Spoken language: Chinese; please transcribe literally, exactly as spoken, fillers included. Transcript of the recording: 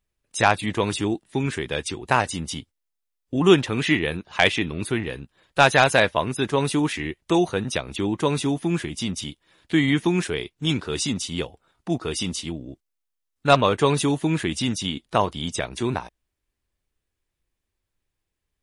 家居装修风水的九大禁忌。无论城市人还是农村人，大家在房子装修时都很讲究装修风水禁忌，对于风水宁可信其有，不可信其无。那么装修风水禁忌到底讲究哪？